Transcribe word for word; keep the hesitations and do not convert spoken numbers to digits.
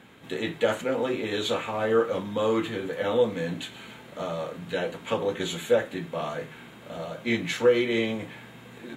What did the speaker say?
It definitely is a higher emotive element uh, that the public is affected by. Uh, in trading,